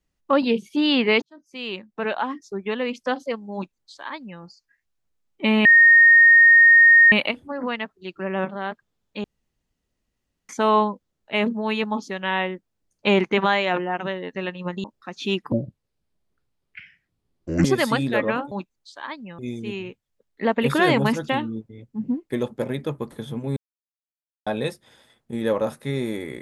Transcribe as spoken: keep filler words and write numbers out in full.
Oye, sí, de hecho sí, pero ah, su, yo lo he visto hace muchos años. Eh, es muy buena película, la verdad. Eh, Eso es muy emocional, el tema de hablar de- del animalito Hachiko. Eso Oye, sí, la demuestra, verdad ¿no? Muchos años, que sí. La eso película demuestra demuestra. que, Ujú. que los perritos, pues que son muy reales, y la verdad es que